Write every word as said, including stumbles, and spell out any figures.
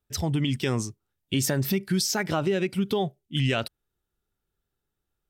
en deux mille quinze. Et ça ne fait que s'aggraver avec le temps. Il y a